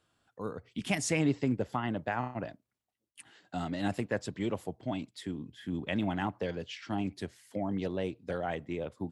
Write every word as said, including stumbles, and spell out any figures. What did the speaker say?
or you can't say anything defined about it. Um, and I think that's a beautiful point to, to anyone out there that's trying to formulate their idea of who